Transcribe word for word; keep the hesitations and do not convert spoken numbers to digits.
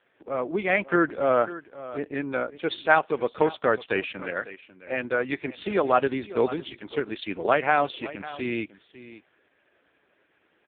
Uh, we anchored uh, in uh, just south of a Coast Guard station there, and uh, you can see a lot of these buildings. You can certainly see the lighthouse. You can see